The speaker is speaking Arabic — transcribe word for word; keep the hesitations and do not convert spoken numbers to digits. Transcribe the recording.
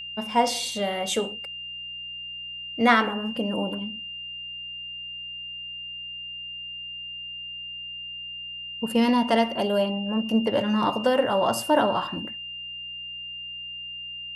ما فيهاش آه، شوك. ناعمة ممكن نقول يعني. وفي منها ثلاث ألوان، ممكن تبقى لونها أخضر أو أصفر أو أحمر.